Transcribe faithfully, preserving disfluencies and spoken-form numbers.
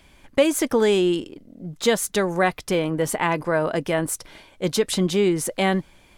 basically just directing this aggro against Egyptian Jews. And